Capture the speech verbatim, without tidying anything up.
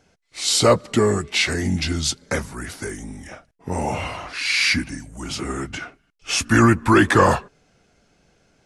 Scepter changes everything. Oh, shitty wizard. Spirit Breaker.